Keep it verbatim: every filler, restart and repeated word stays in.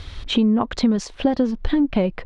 She knocked him as flat as a pancake,